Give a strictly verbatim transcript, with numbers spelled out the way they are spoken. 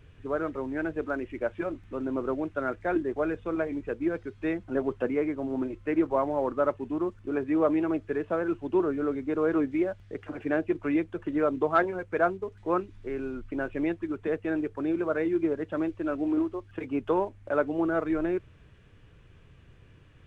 Llevaron reuniones de planificación donde me preguntan, alcalde, ¿cuáles son las iniciativas que a usted le gustaría que como ministerio podamos abordar a futuro? Yo les digo, a mí no me interesa ver el futuro, yo lo que quiero ver hoy día es que me financien proyectos que llevan dos años esperando con el financiamiento que ustedes tienen disponible para ello y que derechamente en algún minuto se quitó a la comuna de Río Negro.